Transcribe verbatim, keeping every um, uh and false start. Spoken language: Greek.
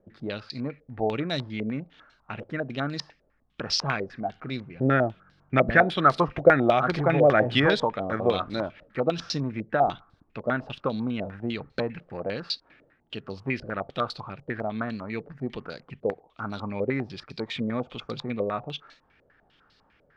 είναι μπορεί να γίνει αρκεί να την κάνεις precise, με ακρίβεια. Ναι. Να πιάνεις τον εαυτό σου που κάνει λάθη, που κάνει μαλακίες. Εδώ, ναι. Και όταν συνειδητά το κάνεις αυτό μία, δύο, πέντε φορές και το δεις γραπτά στο χαρτί γραμμένο ή οπουδήποτε και το αναγνωρίζεις και το έχεις σημειώσει πόσες φορές έγινε το λάθος,